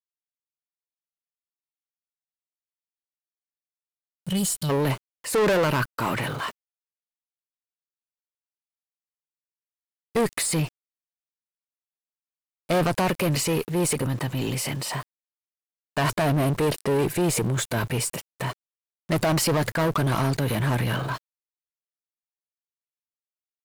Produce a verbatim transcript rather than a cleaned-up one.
Ristolle, suurella rakkaudella. Yksi. Eeva tarkensi viisikymmentä millisensä. Tähtäimeen piirtyi viisi mustaa pistettä. Ne tanssivat kaukana aaltojen harjalla.